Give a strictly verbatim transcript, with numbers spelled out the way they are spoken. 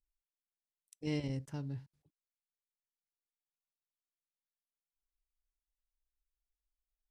Eee, tabii.